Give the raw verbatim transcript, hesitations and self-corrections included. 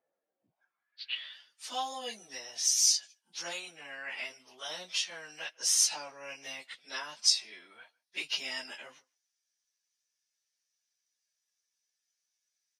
Following this, Raynor and Lantern Sauronic-Natu began a